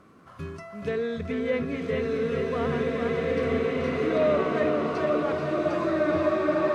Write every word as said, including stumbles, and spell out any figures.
del bien y del mal.